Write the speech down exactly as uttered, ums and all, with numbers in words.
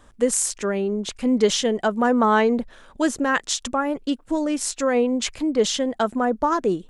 This strange condition of my mind was matched by an equally strange condition of my body.